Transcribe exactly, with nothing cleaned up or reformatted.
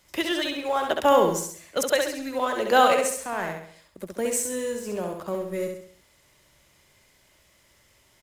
pictures that you be wanting to post, those places you be wanting to go. It's time. With the places, you know, COVID,